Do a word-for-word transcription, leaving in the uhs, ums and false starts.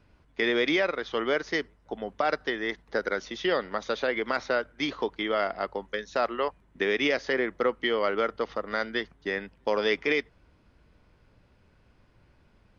que debería resolverse como parte de esta transición. Más allá de que Massa dijo que iba a compensarlo, debería ser el propio Alberto Fernández quien por decreto